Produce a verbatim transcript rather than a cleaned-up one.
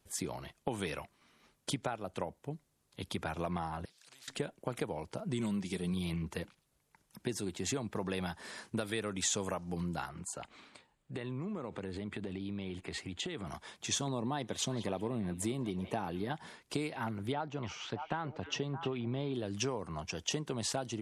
ovvero chi parla troppo e chi parla male rischia qualche volta di non dire niente. Penso che ci sia un problema davvero di sovrabbondanza. Del numero, per esempio, delle email che si ricevono. Ci sono ormai persone che lavorano in aziende in Italia che viaggiano su settanta cento email al giorno, cioè cento messaggi